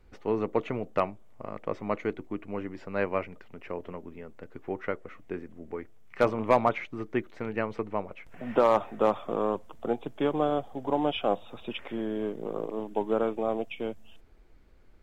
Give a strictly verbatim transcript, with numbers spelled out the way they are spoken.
С това да започнем от там. А, това са мачовете, които може би са най-важните в началото на годината. Какво очакваш от тези двубои? Казвам два мача, за тъй като се надявам са два мача. Да, да. По принцип имаме огромен шанс. Всички в България знаем, че